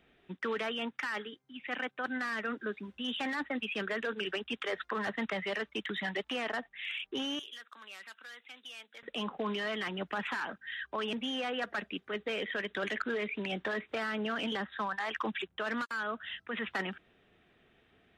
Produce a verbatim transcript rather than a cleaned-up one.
y en Cali, y se retornaron los indígenas en diciembre del dos mil veintitrés por una sentencia de restitución de tierras, y las comunidades afrodescendientes en junio del año pasado. Hoy en día, y a partir pues de sobre todo el recrudecimiento de este año en la zona del conflicto armado, pues están en